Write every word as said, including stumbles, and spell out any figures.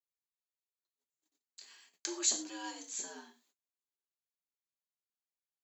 тоже нравится